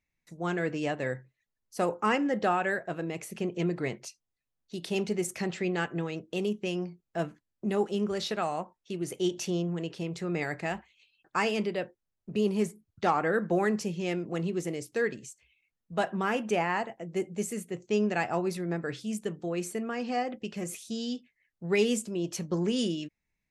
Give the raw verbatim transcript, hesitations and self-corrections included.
one or the other. So I'm the daughter of a Mexican immigrant. He came to this country not knowing anything of no English at all. He was eighteen when he came to America. I ended up being his daughter, born to him when he was in his thirties. But my dad, th- this is the thing that I always remember. He's the voice in my head because he raised me to believe